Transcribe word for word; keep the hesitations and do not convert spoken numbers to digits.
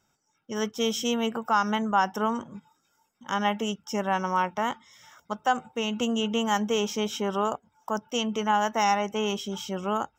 ఇది వచ్చేసి మీకు కామన్ బాత్రూమ్ అన్నట్టు ఇచ్చారు అన్నమాట. మొత్తం పెయింటింగ్ గీటింగ్ అంతా వేసేసారు. కొత్త ఇంటిలాగా తయారైతే వేసేసారు.